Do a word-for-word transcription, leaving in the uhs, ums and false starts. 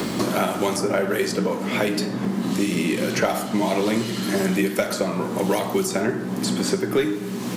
uh, ones that I raised about height, the uh, traffic modeling, and the effects on Rockwood Centre specifically.